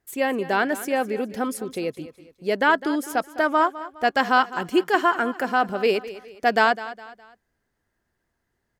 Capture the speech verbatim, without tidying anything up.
स्य निदानस्य विरुद्धं सूचयति। यदा तु सप्त वा ततः अधिकः अङ्कः भवेत् तदा